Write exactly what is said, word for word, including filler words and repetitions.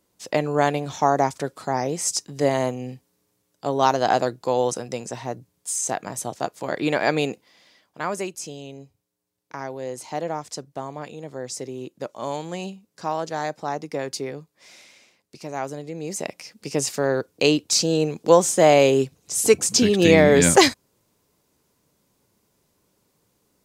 and running hard after Christ than a lot of the other goals and things I had set myself up for. You know, I mean, when I was eighteen, I was headed off to Belmont University, the only college I applied to go to, because I was going to do music. Because for eighteen, we'll say sixteen, sixteen years, yeah.